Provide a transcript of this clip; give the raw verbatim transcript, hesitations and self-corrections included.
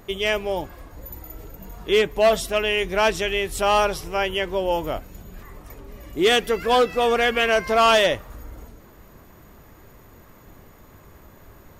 i njemu i postali građani carstva njegovoga. I eto koliko vremena traje.